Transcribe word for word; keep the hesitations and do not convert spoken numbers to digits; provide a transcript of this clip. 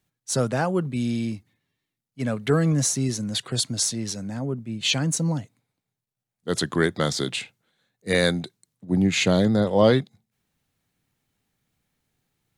So that would be, you know, during this season, this Christmas season, that would be shine some light. That's a great message. And when you shine that light,